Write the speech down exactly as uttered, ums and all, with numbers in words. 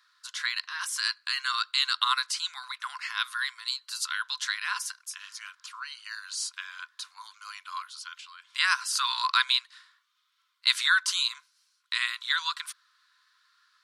to trade asset in a, in a, on a team where we don't have very many desirable trade assets. And he's got three years at twelve million dollars, essentially. Yeah, so, I mean, if you're a team and you're looking for